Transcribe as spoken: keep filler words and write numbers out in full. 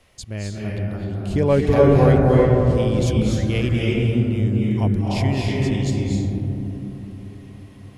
This man under the kilo category, he's creating new opportunities.